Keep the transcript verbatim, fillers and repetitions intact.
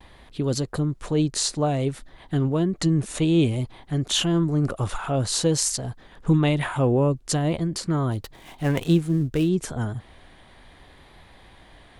He was a complete slave, and went in fear and trembling of her sister, who made her work day and night, and even beat her.